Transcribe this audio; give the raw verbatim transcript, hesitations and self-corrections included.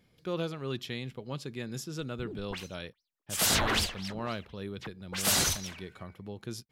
build hasn't really changed, but once again, this is another build that I have found the more I play with it and the more I kind of get comfortable, because